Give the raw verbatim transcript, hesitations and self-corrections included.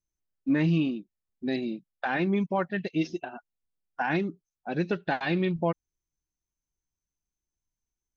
नहीं, नहीं, time important इस टाइम। अरे तो टाइम इम्पोर्टेंट।